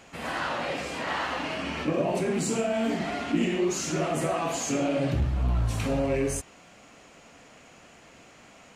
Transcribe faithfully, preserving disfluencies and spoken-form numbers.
O tym, że już na zawsze to jest